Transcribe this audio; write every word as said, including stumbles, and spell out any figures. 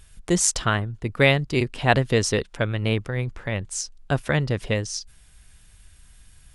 This time the Grand Duke had a visit from a neighboring prince, a friend of his.